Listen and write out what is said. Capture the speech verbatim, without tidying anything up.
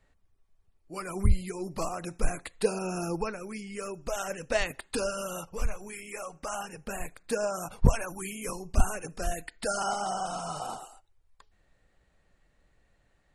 What are we about the back door? What are we about the back door? What are we about the back door? What are we about the back door?